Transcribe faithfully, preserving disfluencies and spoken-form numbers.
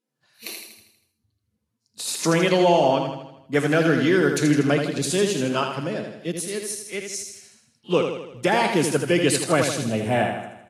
string it along, give another year or two to make a decision and not commit. It's, it's, it's, look, Dak is the biggest question they have.